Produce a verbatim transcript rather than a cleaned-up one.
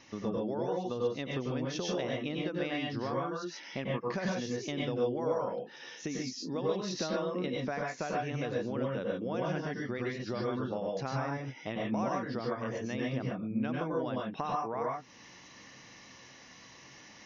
the world's most influential and in-demand drummers and percussionists in the world. See, Rolling Stone, in fact, cited him as one of the one hundred greatest drummers of all time, and Modern Drummer has named him number one pop rock